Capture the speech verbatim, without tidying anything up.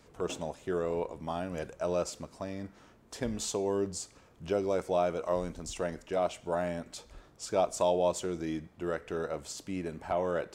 personal hero of mine. We had L S McLean, Tim Swords, Jug Life Live at Arlington Strength, Josh Bryant, Scott Salwasser, the director of Speed and Power at